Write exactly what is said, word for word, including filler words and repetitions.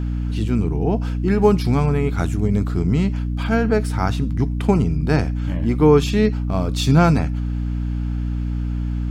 기준으로 일본 중앙은행이 가지고 있는 금이 팔백사십육 톤인데 네. 이것이 어, 지난해